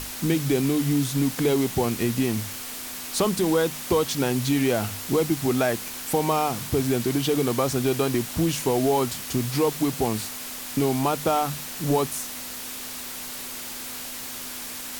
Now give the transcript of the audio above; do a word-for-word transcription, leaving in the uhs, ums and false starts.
make dem no use nuclear weapon again. Something wey touch Nigeria, where people like former President Olusegun Obasanjo don dey push for world to drop weapons no matter what